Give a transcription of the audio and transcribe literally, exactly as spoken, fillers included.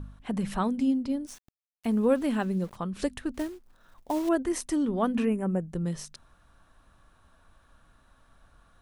Had they found the Indians? And were they having a conflict with them? Or were they still wandering amid the mist?